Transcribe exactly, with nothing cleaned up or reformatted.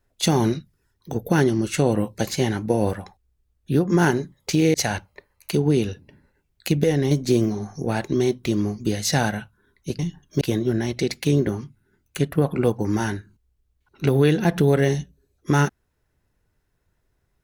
con gukwanyo mucoro pa cent aboro. Yub man tye cat ki wil ki bene jingo wat me timo biacara i kin United Kingdom ki twak lobo man. Luwil ature ma